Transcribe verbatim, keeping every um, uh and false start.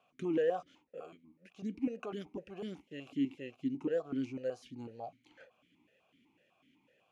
colère, euh, qui n'est plus une colère populaire, qui est, qui est- qui est- qui est une colère de la jeunesse finalement.